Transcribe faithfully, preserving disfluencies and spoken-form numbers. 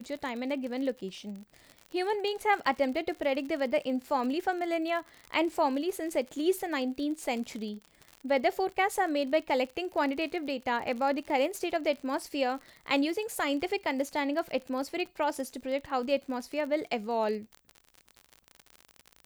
future time and a given location. Human beings have attempted to predict the weather informally for millennia and formally since at least the nineteenth century. Weather forecasts are made by collecting quantitative data about the current state of the atmosphere and using scientific understanding of atmospheric process to predict how the atmosphere will evolve.